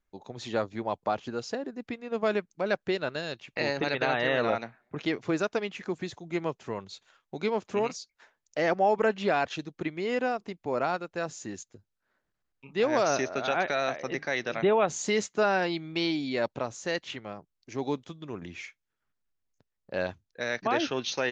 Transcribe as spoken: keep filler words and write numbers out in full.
como você já viu uma parte da série, dependendo, vale, vale a pena, né? Tipo, É, vale a pena terminar terminar, ela. né? Porque foi exatamente o que eu fiz com Game of Thrones. O Game of Uhum. Thrones é uma obra de arte do primeira temporada até a sexta. Deu É, a sexta já a, a- tá, tá a- decaída, né? deu a sexta e meia pra sétima, jogou tudo no lixo. É. É, que Mas deixou de sair